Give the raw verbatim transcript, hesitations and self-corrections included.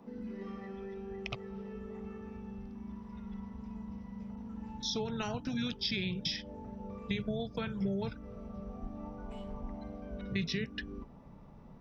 So now to view change, remove one more digit